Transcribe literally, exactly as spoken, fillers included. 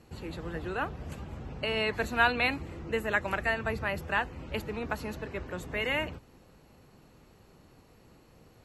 si això us ajuda. Eh, personalment, des de la comarca del Baix Maestrat estem impacients perquè prospere.